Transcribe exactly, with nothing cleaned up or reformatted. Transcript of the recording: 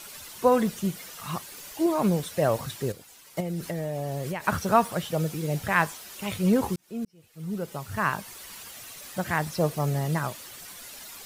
politiek ha- koehandelspel gespeeld. En uh, ja, achteraf, als je dan met iedereen praat, krijg je een heel goed inzicht van hoe dat dan gaat. Dan gaat het zo van, uh, nou,